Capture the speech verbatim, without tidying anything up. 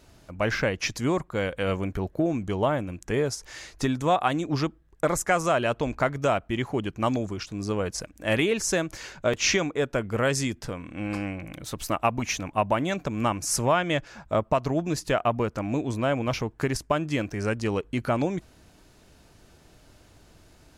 большая четверка, Вимпелком, Билайн, эм тэ эс, Теле два, они уже рассказали о том, когда переходят на новые, что называется, рельсы, чем это грозит, собственно, обычным абонентам, нам с вами. Подробности об этом мы узнаем у нашего корреспондента из отдела экономики.